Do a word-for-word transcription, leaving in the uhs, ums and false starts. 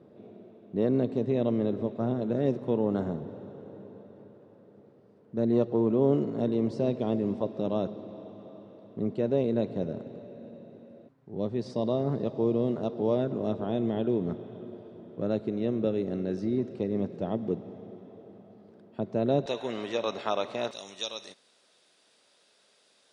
لأن كثيرا من الفقهاء لا يذكرونها، بل يقولون الإمساك عن المفطرات من كذا إلى كذا. وفي الصلاة يقولون أقوال وأفعال معلومة، ولكن ينبغي أن نزيد كلمة تعبد حتى لا تكون مجرد حركات أو مجرد